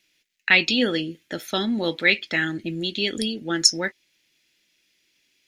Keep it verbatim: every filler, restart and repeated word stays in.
Ideally, the foam will break down immediately once work.